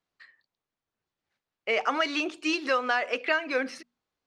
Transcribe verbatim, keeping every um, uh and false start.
Eee, ama link değildi onlar, ekran görüntüsü